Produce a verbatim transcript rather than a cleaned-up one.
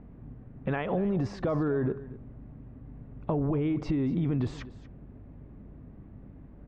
And I only discovered a way to even describe